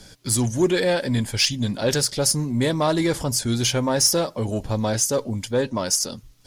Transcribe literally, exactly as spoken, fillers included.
So wurde er in den verschiedenen Altersklassen mehrmaliger französischer Meister, Europameister und Weltmeister.